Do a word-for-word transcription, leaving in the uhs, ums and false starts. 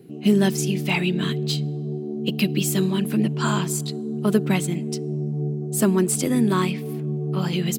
who loves you very much. It could be someone from the past or the present, someone still in life or who has